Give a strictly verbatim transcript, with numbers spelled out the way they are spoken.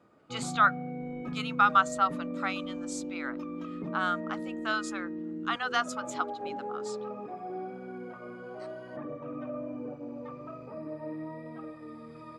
just start getting by myself and praying in the Spirit. Um, I think those are, I know that's what's helped me the most.